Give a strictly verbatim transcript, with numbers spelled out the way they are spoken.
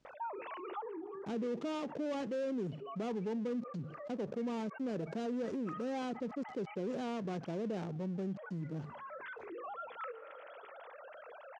A doka kowa ɗaya ne, babu bambanci, haka kuma suna da kariya iri ɗaya ta fuskar shari'a ba tare da bambanci ba.